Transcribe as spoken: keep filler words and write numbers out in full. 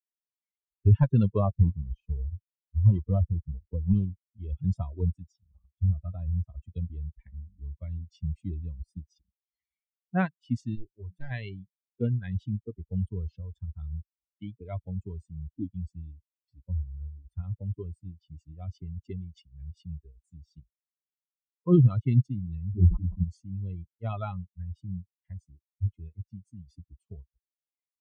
可是他真的不知道可以怎么说，然后也不知道可以怎么问，因为也很少问自己嘛，从小到大也很少去跟别人谈有关于情绪的这种事情。那其实我在跟男性个别工作的时候，常常第一个要工作的事情不一定是共同任务，常常工作的是其实要先建立起男性的自信。为什么要先建立男性的自信？是因为要让男性开始会觉得，哎，自己是不错的。